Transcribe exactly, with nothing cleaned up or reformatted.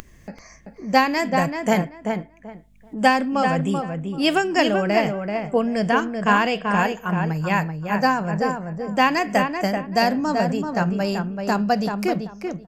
தனதத்தன், தர்மவதி இவங்களோட பொண்ணுதான் காரைக்கால் அம்மையார். அதாவது தனதத்தன் தர்மவதி தம்பதிக்கு